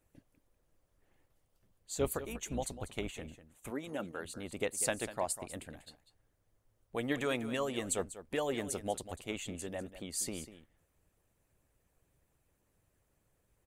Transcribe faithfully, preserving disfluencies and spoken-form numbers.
So for each multiplication, three numbers need to get sent across the internet. When you're doing millions or billions of multiplications in M P C,